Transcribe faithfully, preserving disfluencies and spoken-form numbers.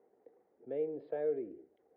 Main Saori